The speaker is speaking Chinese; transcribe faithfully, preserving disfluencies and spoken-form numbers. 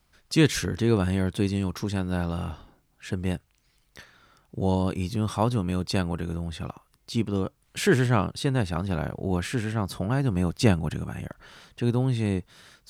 戒尺这个玩意儿最近又出现在了身边，我已经好久没有见过这个东西了，记不得。事实上，现在想起来，我事实上从来就没有见过这个玩意儿。这个东西